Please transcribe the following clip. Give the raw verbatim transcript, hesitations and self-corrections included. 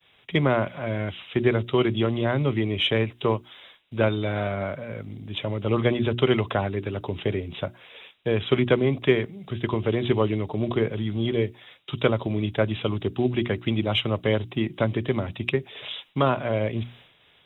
Il federatore di ogni anno viene scelto dal, eh, diciamo, dall'organizzatore locale della conferenza. Eh, solitamente queste conferenze vogliono comunque riunire tutta la comunità di salute pubblica e quindi lasciano aperti tante tematiche, ma eh, in